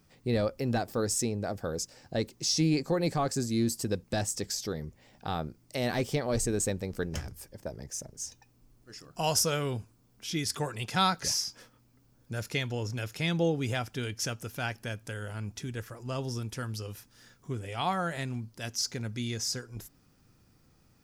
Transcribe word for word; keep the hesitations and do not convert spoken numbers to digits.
you know, in that first scene of hers. Like, she, Courtney Cox is used to the best extreme. Um, and I can't really say the same thing for Nev, if that makes sense. For sure. Also, she's Courtney Cox. Yeah. Nev Campbell is Nev Campbell. We have to accept the fact that they're on two different levels in terms of who they are, and that's going to be a certain